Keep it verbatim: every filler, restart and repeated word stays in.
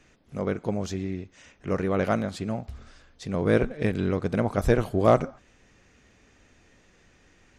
No ver como si los rivales ganan, sino, sino ver eh, lo que tenemos que hacer, jugar.